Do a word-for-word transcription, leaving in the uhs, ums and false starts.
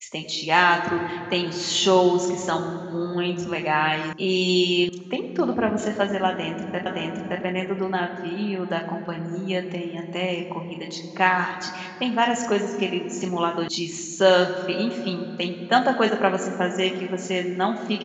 Tem teatro, tem shows que são muito legais e tem tudo para você fazer lá dentro, lá dentro. Dependendo do navio, da companhia, tem até corrida de kart, tem várias coisas, aquele simulador de surf, enfim, tem tanta coisa para você fazer que você não fica